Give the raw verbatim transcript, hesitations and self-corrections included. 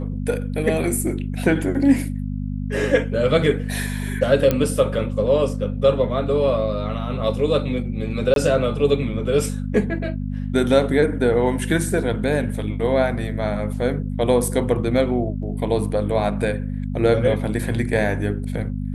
يا نهار اسود انت بتقول ايه؟ ده انا فاكر ساعتها المستر كان خلاص، كانت ضربه معاه اللي هو انا انا هطردك من من المدرسه، انا هطردك من المدرسه. ده ده بجد هو مش لسه غلبان، فاللي هو يعني ما فاهم، خلاص كبر دماغه وخلاص بقى اللي هو عداه. قال له يا ابني خليه خليك قاعد يا ابني، فاهم.